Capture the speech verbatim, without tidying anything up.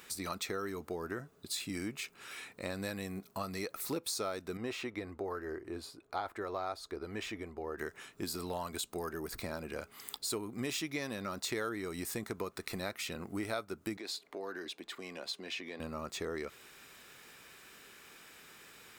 the Ontario border. It's huge. And then in on the flip side, the Michigan border is, after Alaska, the Michigan border is the longest border with Canada. So Michigan and Ontario, you think about the connection, we have the biggest borders between us, Michigan and Ontario.